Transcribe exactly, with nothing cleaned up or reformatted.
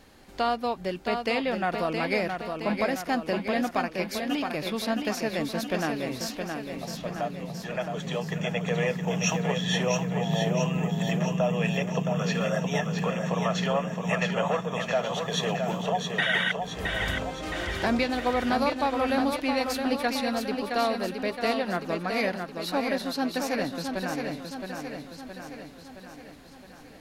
Del P T, Leonardo Almaguer, comparezca ante el Pleno para que explique sus antecedentes penales. Una cuestión que tiene que ver con su posición como un diputado electo por la ciudadanía, con información, en el mejor de los casos, que se ocultó. También el gobernador Pablo Lemos pide explicación al diputado del P T, Leonardo Almaguer, sobre sus antecedentes penales.